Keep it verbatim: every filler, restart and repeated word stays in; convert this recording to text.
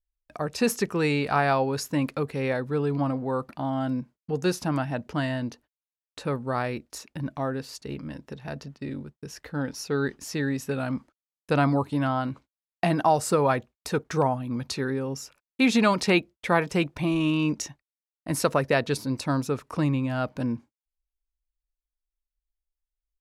artistically, I always think, okay, I really want to work on, well, this time I had planned to write an artist statement that had to do with this current ser- series that I'm that I'm working on. And also I took drawing materials. I usually don't take try to take paint and stuff like that, just in terms of cleaning up. And